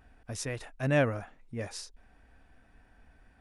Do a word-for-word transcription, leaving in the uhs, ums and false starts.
I said, "An error, yes."